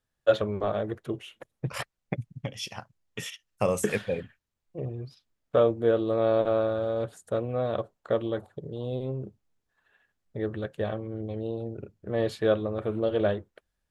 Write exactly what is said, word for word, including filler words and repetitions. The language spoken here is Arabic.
عشان ما جبتوش. ماشي يا عم. خلاص ابدأ انت. ماشي. طب يلا انا استنى افكر لك في مين. اجيب لك يا عم مين. ماشي يلا انا في دماغي لعيب.